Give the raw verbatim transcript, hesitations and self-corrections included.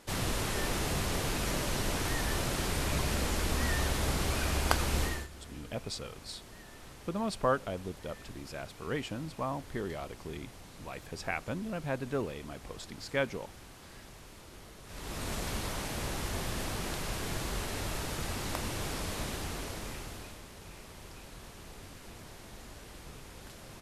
New episodes. For the most part, I've lived up to these aspirations, while periodically life has happened and I've had to delay my posting schedule.